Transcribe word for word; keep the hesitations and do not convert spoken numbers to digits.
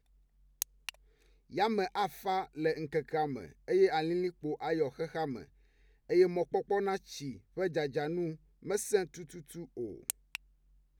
Yame afa le ŋkekea me, eye alilikpo ayɔ xexea me, eye mɔkpɔkpɔ na tsi ƒe dzadzanu mesẽ tututu o.